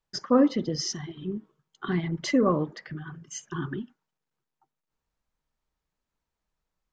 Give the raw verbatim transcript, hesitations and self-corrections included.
was quoted as saying, "I am too old to command this army."